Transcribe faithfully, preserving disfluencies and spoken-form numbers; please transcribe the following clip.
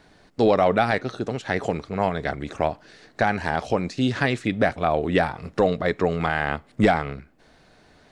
ตัวเราได้ก็คือต้องใช้คนข้างนอกในการวิเคราะห์การหาคนที่ให้ฟีดแบ็กเราอย่างตรงไปตรงมาอย่าง